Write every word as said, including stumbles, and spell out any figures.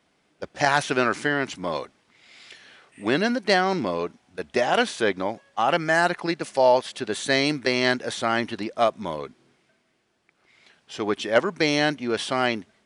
the passive interference mode. When in the down mode, the data signal automatically defaults to the same band assigned to the up mode. So whichever band you assign